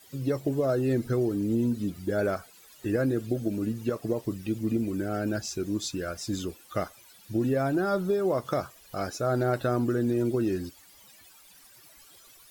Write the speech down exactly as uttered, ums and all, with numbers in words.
lijja kubaayo empewo nnyingi ddala era n'ebbugumu lijja kuba ku diguli munaana Selusiyasi zokka. Buli anaava ewaka asaana atambule n'engoye